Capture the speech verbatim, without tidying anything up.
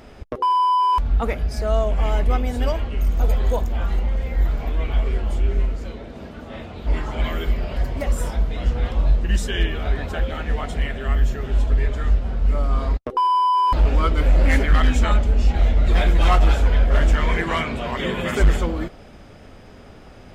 Okay, so uh, do you want me in the middle? Okay, cool. Yes. Could you say uh, you're teching on, you're watching the Andy Roddick show just for the intro? Uh, the what? The Andy Roddick show. Andy Roddick show. All right, Joe, let me run.